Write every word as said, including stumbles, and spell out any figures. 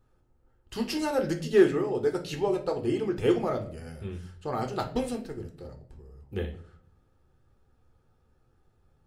둘 중에 하나를 느끼게 해줘요. 내가 기부하겠다고 내 이름을 대고 말하는 게 음. 저는 아주 나쁜 선택을 했다라고 보여요. 네.